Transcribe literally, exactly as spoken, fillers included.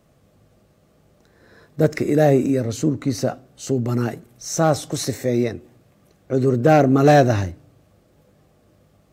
dadka ilaahay iyo rasuulkiisa suubanaay saas ku sifeeyeen cudurdaar ma leedahay